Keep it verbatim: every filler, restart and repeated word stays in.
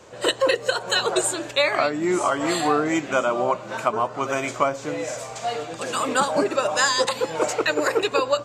I thought that was embarrassing. Are you are you worried that I won't come up with any questions? No, I'm not worried about that. I'm worried about what